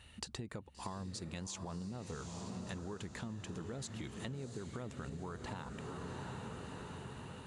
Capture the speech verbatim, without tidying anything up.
to take up arms against one another, and were to come to the rescue if any of their brethren were attacked.